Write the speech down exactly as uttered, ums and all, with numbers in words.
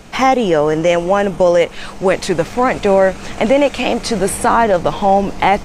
patio, and then one bullet went to the front door, and then it came to the side of the home at